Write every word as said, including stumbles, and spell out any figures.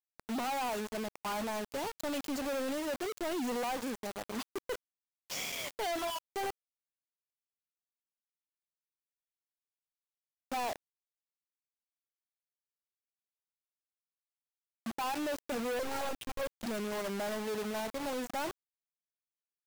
bayağı izlemedim arka arkaya. Sonra ikinci bölümünü izledim. Sonra yıllarca izlemedim. Ben de seviyorum ama çok etkileniyorum ben o bölümlerden. O yüzden